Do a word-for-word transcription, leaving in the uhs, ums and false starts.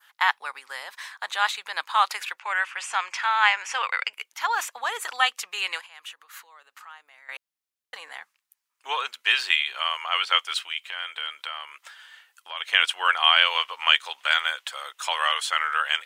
at Where We Live. Uh, Josh, you've been a politics reporter for some time, so tell us, what is it like to be in New Hampshire before the primary? Sitting there. Well, it's busy. Um, I was out this weekend, and um, a lot of candidates were in Iowa, but Michael Bennet, uh, Colorado senator, and